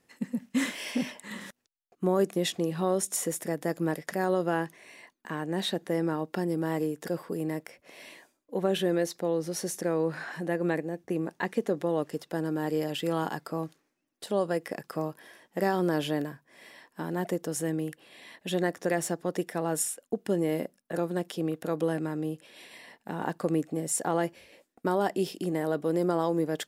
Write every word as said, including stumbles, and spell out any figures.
Môj dnešný host, sestra Dagmar Kráľová, a naša téma o Panne Márii trochu inak. Uvažujeme spolu so sestrou Dagmar nad tým, aké to bolo, keď Panna Mária žila ako človek, ako reálna žena na tejto zemi. Žena, ktorá sa potýkala s úplne rovnakými problémami ako my dnes, ale mala ich iné, lebo nemala umývačku